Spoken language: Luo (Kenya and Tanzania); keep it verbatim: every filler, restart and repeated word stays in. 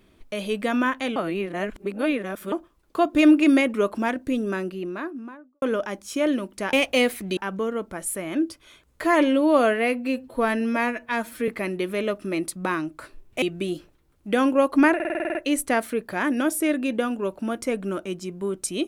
e higa ma kopim gi medruok mar piny mangima mar golo achiel nukta A F D aboro pasent kaluwore gi kwan mar African Development Bank A D B. Dongruok mar East Africa nosir gi dongruok motegno e Djibouti